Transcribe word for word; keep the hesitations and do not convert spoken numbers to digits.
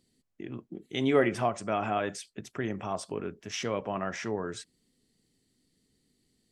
and you already talked about how it's it's pretty impossible to to show up on our shores.